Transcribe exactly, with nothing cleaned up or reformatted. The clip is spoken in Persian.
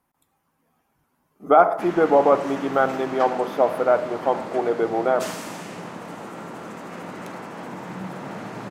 وقتی به بابات میگی من نمیام مسافرت، میخوام خونه بمونم،